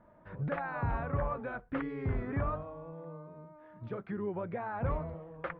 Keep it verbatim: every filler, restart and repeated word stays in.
Дорога вперед, Джокеру в огород.